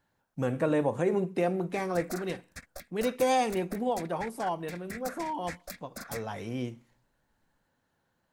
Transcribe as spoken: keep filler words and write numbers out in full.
เหมือนกันเลยบอกเฮ้ยมึงเตรียมมึงแกล้งอะไรกูมาเนี่ยไม่ได้แกล้งเนี่ยกูเพิ่งออกมาจากห้องสอบเนี่ยทำไมมึงมาสอบบอกอะไร